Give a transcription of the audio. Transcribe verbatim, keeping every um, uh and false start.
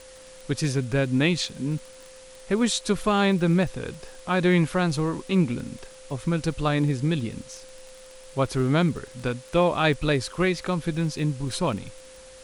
which is a dead nation, he wished to find a method, either in France or England, of multiplying his millions. What to remember, that though I place great confidence in Busoni,